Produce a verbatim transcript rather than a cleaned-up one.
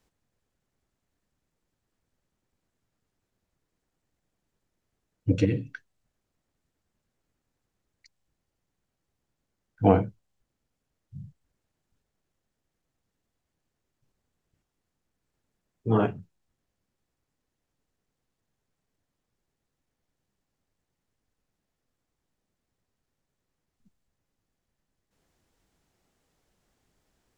Ok. Ouais. Ouais.